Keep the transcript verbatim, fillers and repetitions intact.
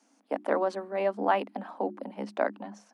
Yet there was a ray of light and hope in his darkness.